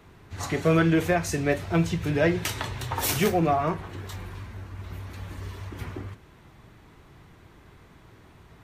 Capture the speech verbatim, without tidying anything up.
Ce qui est pas mal de faire, c'est de mettre un petit peu d'ail, du romarin,